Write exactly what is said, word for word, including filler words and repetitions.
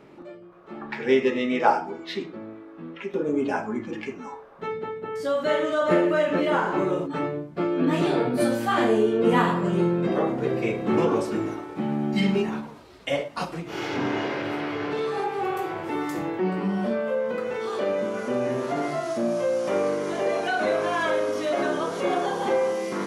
Crede nei miracoli? Sì. Credo nei miracoli, perché no? Sono venuto per quel miracolo. Ma io non so fare i miracoli. Proprio perché non lo spiegavo. Il miracolo è aprire.